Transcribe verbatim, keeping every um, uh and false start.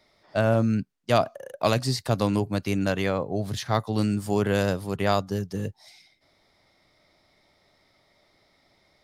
Um, ja, Alexis, ik ga dan ook meteen naar jou overschakelen voor, uh, voor ja, de... de